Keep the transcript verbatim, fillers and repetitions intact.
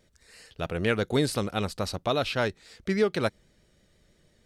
La premier de Queensland, Anastasia Palaszczuk, pidió que la